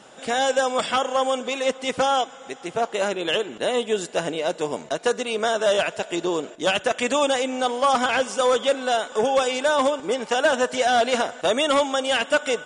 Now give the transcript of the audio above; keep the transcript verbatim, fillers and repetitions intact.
هذا محرم بالاتفاق باتفاق أهل العلم، لا يجوز تهنئتهم. أتدري ماذا يعتقدون؟ يعتقدون إن الله عز وجل هو إله من ثلاثة آلهة، فمنهم من يعتقد